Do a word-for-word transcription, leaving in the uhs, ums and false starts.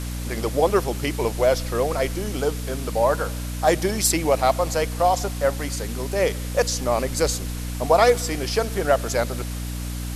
The wonderful people of West Tyrone. I do live in the border. I do see what happens. I cross it every single day. It's non-existent. And what I've seen is Sinn Féin representative